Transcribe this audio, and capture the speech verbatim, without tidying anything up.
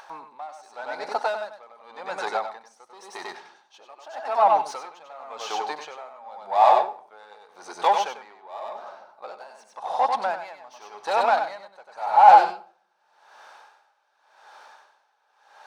ואני אגיד לך את האמת, ואנחנו יודעים את זה גם כן סטטיסטית, שלא משנה כמה המוצרים שלנו והשירותים שלנו הם וואו, וזה טוב שהם יהיו וואו, אבל עדיין זה פחות מעניין, מה שיותר מעניין את הקהל,